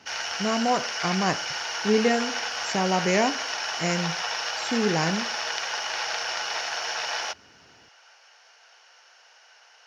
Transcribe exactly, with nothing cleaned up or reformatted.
Mahmud Ahmad, William Shellabear, and Shui Lan.